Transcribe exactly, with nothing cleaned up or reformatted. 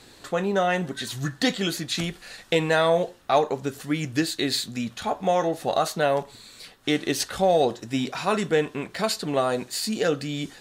twenty-nine, which is ridiculously cheap. And now, out of the three, this is the top model for us now. It is called the Harley Benton Custom Line C L D